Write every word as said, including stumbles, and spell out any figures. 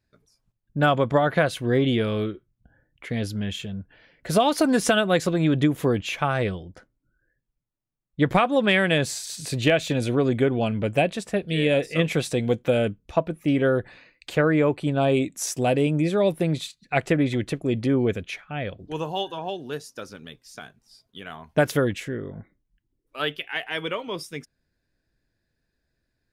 No, but broadcast radio transmission. Because all of a sudden this sounded like something you would do for a child. Your Pablo Marinus suggestion is a really good one, but that just hit me yeah, uh, so interesting with the puppet theater, karaoke night, sledding. These are all things, activities you would typically do with a child. Well, the whole the whole list doesn't make sense, you know? That's very true. Like, I, I would almost think